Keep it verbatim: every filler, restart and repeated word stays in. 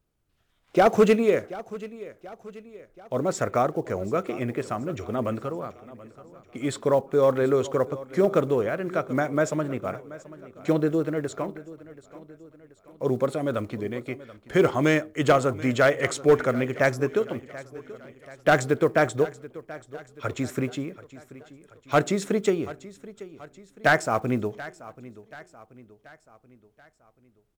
کیا کھجلی ہے کیا کھجلی ہے کیا کھجلی ہے اور میں سرکار کو کہوں گا کہ ان کے سامنے جھکنا بند کرو آپ کہ اس کراپ پہ اور لے لو اس کراپ پہ کیوں کر دو یار ان کا میں میں سمجھ نہیں پا رہا کیوں دے دو اتنا ڈسکاؤنٹ اور اوپر سے ہمیں دھمکی دینے کی پھر ہمیں اجازت دی جائے ایکسپورٹ کرنے کی ٹیکس دیتے ہو تم ٹیکس دیتے ہو ٹیکس دو ہر چیز فری چاہیے ہر چیز فری چاہیے ٹیکس آپ نہیں دو